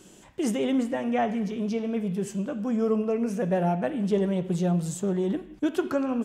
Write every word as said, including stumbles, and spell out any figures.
Biz de elimizden geldiğince inceleme videosunda bu yorumlarınızla beraber inceleme yapacağımızı söyleyelim. YouTube kanalımız